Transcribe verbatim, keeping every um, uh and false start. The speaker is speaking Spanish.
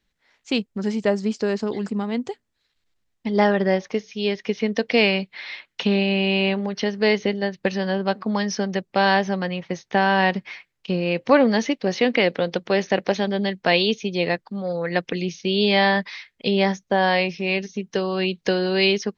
Sí, no sé si te has visto eso últimamente. La verdad es que sí, es que siento que, que muchas veces las personas van como en son de paz a manifestar que por una situación que de pronto puede estar pasando en el país y llega como la policía y hasta ejército y todo eso